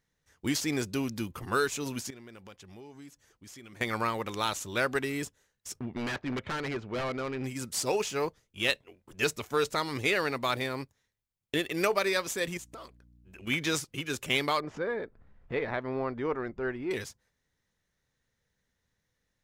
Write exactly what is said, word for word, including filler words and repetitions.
We've seen this dude do commercials. We've seen him in a bunch of movies. We've seen him hanging around with a lot of celebrities. Matthew McConaughey is well known and he's social, yet this is the first time I'm hearing about him. And, and nobody ever said he stunk. We just he just came out and said, hey, I haven't worn deodorant in thirty years.